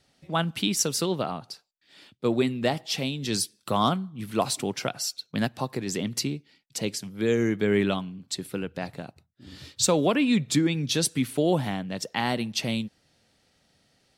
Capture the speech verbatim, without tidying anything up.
one piece of silver out. But when that change is gone, you've lost all trust. When that pocket is empty, it takes very, very long to fill it back up. Mm. So what are you doing just beforehand that's adding change?